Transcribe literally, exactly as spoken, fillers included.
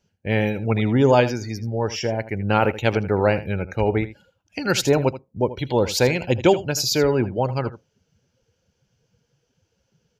And when he realizes he's more Shaq and not a Kevin Durant and a Kobe, I understand what, what people are saying. I don't necessarily one hundred